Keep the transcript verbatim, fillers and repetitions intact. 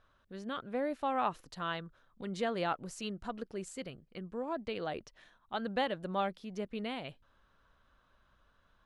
It was not very far off the time when Jelliot was seen publicly sitting, in broad daylight, on the bed of the Marquis d'Épinay.